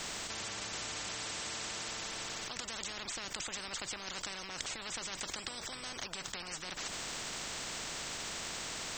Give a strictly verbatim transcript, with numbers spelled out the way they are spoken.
Altıdagi yarım saat ушул жана башка темаларга кайрылмак. Телефон сааттыктан толкундан кетпеңиздер.